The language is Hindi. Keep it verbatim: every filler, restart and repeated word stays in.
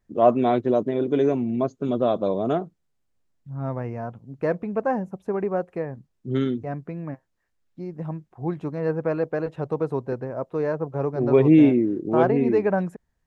रात में आग जलाते हैं बिल्कुल एकदम मस्त, मजा आता होगा ना। हाँ भाई यार, कैंपिंग पता है सबसे बड़ी बात क्या है हम्म। कैंपिंग में? कि हम भूल चुके हैं, जैसे पहले पहले छतों पे सोते थे, अब तो यार सब घरों के अंदर वही सोते हैं। तारे ही वही। नहीं देखे ढंग से।